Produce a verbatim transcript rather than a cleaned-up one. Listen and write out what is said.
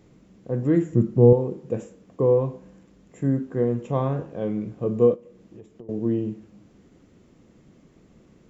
Andre Filipe Desker Chew Kheng Chuan and Herbert Eleuterio